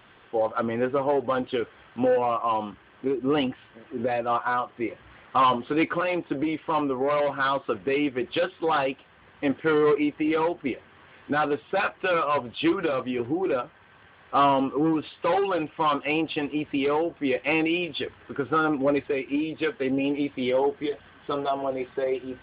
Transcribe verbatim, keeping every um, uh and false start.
forth. I mean, there's a whole bunch of more um, links that are out there. Um, so they claim to be from the royal house of David, just like Imperial Ethiopia. Now, the scepter of Judah, of Yehuda, um, was stolen from ancient Ethiopia and Egypt, because some, when they say Egypt, they mean Ethiopia. Sometimes when they say